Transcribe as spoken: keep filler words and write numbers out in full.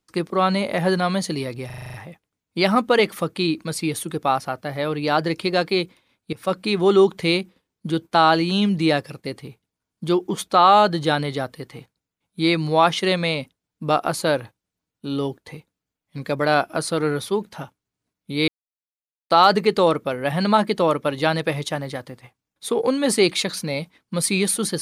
کے پرانے عہد نامے سے لیا گیا ہے۔ یہاں پر ایک فقی مسیح یسوع کے پاس آتا ہے، اور یاد رکھیے گا کہ یہ فقی وہ لوگ تھے جو تعلیم دیا کرتے تھے، جو استاد جانے جاتے تھے۔ یہ معاشرے میں با اثر لوگ تھے، ان کا بڑا اثر و رسوخ تھا، یہ استاد کے طور پر، رہنما کے طور پر جانے پہچانے جاتے تھے۔ سو ان میں سے ایک شخص نے مسیح یسوع سے